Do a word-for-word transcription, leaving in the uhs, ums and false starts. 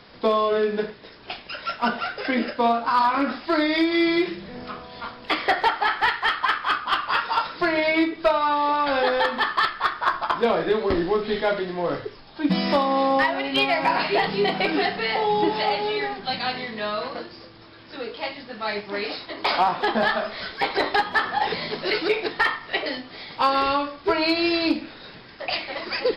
Falling, I'm free, but I'm free. Free falling. No, it didn't work. It won't pick up anymore. Free falling. I wouldn't either. Did you clip it to the edge of your, like on your nose, so it catches the vibration? I'm free.